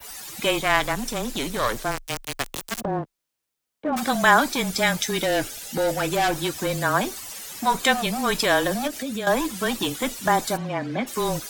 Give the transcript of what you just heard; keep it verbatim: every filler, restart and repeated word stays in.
gây ra đám cháy dữ dội vào ngày mười bảy tháng ba. Trong thông báo trên trang Twitter, Bộ Ngoại giao Ukraine nói, một trong những ngôi chợ lớn nhất thế giới với diện tích ba trăm nghìn mét vuông